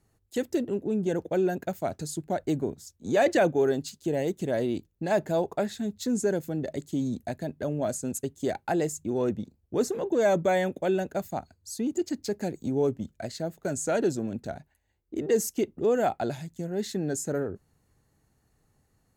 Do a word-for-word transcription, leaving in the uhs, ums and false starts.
Kyaftin ɗin ƙungiyar ƙwallon ƙafa ta Super Eagles ya jagoranci kiraye-kiraye na kawo ƙarshen cin zarafin da ake yi a kan ɗan wasan tsakiya Alex Iwobi. Wasu magoya bayan ƙwallon ƙafa sun yi ta caccakar Iwobi a shafukan sada zumunta, inda suke ɗora alhakin rashin nasarar